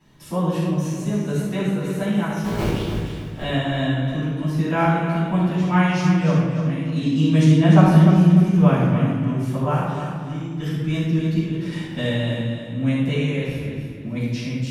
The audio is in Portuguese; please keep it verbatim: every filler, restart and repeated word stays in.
falas com sessenta, setenta, cem ações, uh, por considerar que quantas mais melhor. Né? E imagina as ações individuais, não é? Falar de, de repente eu tive uh, um E T F, um exchange